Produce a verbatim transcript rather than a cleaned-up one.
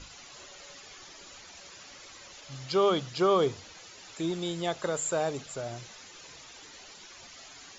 джой джой ты меня красавица